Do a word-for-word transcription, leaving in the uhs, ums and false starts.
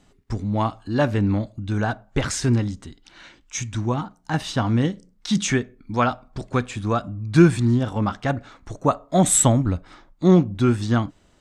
pour moi, l'avènement de la personnalité. Tu dois affirmer qui tu es. Voilà pourquoi tu dois devenir remarquable, pourquoi ensemble, on devient